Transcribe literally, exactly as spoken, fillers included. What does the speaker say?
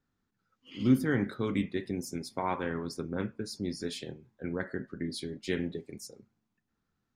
Luther and Cody Dickinson's father was the Memphis musician and record producer Jim Dickinson.